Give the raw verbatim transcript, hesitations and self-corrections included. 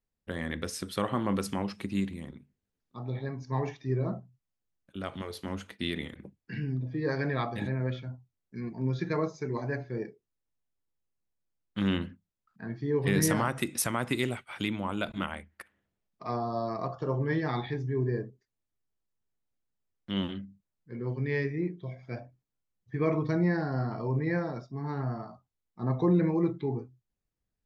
يعني بس بصراحة ما بسمعوش كتير يعني. عبد الحليم ما تسمعوش كتير ها؟ لا ما بسمعوش كتير يعني. ده في اغاني لعبد الحليم يا باشا، الموسيقى بس لوحدها كفايه. امم. يعني في إيه، اغنيه، سمعتي سمعتي ايه لعبد الحليم معلق معاك؟ آه، اكتر اغنيه على حزبي وداد. امم. الاغنيه دي تحفه. في برضه تانية اغنيه اسمها انا كل ما اقول التوبه.